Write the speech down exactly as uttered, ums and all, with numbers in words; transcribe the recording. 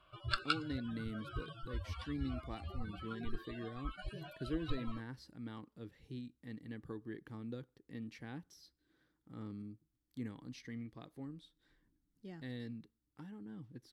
I won't name names, but like streaming platforms really need to figure out, because there's a mass amount of hate and inappropriate conduct in chats, um, you know, on streaming platforms. Yeah. And I don't know. It's